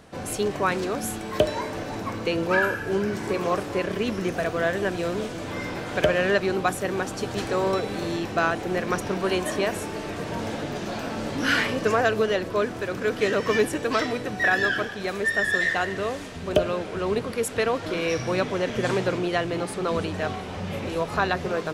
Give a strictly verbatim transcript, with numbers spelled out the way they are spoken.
cinco años. Tengo un temor terrible para volar en avión. Para volar el avión va a ser más chiquito y va a tener más turbulencias. He tomado algo de alcohol, pero creo que lo comencé a tomar muy temprano porque ya me está soltando. Bueno, lo, lo único que espero es que voy a poder quedarme dormida al menos una horita. Y ojalá que no haya